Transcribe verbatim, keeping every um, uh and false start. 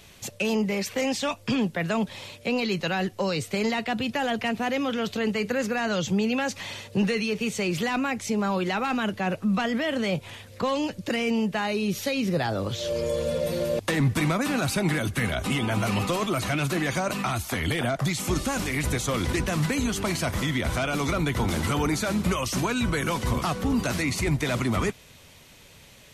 en descenso, perdón, en el litoral oeste. En la capital alcanzaremos los treinta y tres grados, mínimas de dieciséis. La máxima hoy la va a marcar Valverde con treinta y seis grados. En primavera la sangre altera y en Andalmotor las ganas de viajar acelera. Disfrutar de este sol, de tan bellos paisajes y viajar a lo grande con el nuevo Nissan nos vuelve locos. Apúntate y siente la primavera.